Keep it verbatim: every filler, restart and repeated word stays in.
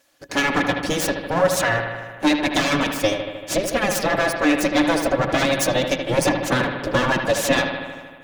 kind of like a peace enforcer in the galaxy. She's going to steer those planets and get those to the rebellion so they can use it for to blow up the ship.